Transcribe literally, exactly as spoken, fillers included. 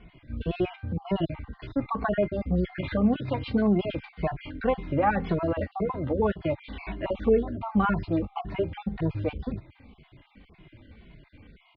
И мы в суботородническом місячном месяце присвячивали роботе своїм домашнім, а цей день присвятіть